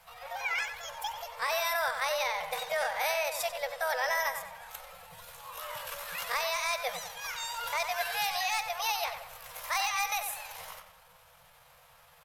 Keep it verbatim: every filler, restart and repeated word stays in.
هيا روح هيا دحدوح. ايه الشكل بطول على راسك. هيا ادم ادم الثاني ادم يا هيا انس.